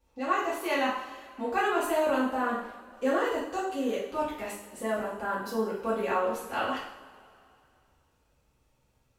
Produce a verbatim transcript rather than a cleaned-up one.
Ja laita siellä mun kanavaseurantaan ja laita toki podcast-seurantaan sun podi-alustalla.